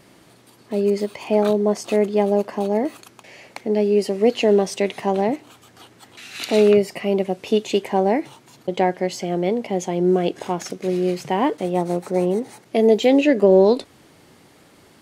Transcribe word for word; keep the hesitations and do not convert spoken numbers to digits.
I use a pale mustard yellow color, and I use a richer mustard color. I use kind of a peachy color, a darker salmon, because I might possibly use that, a yellow green. And the ginger gold,